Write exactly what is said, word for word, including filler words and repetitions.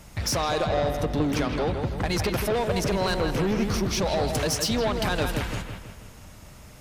Side of the blue jungle, and he's going to follow up and he's going to land a really crucial ult as T one kind of